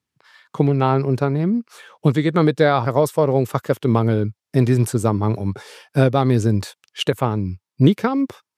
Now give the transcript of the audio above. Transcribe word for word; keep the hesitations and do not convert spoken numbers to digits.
kommunalen Unternehmen? Und wie geht man mit der Herausforderung Fachkräftemangel in diesem Zusammenhang um? Äh, bei mir sind Stefan Niekamp,